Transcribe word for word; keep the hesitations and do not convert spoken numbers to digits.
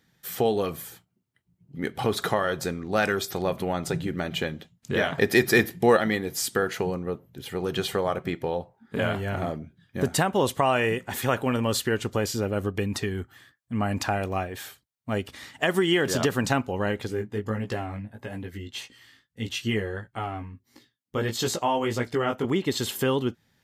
full of postcards and letters to loved ones, like you'd mentioned. Yeah, yeah. it's it's it's I mean, it's spiritual and re- it's religious for a lot of people. Yeah, yeah. Um, yeah. The temple is probably, I feel like, one of the most spiritual places I've ever been to in my entire life. Like every year, it's yeah. a different temple, right? Because they they burn it down at the end of each each year. Um, but it's just always like throughout the week, it's just filled with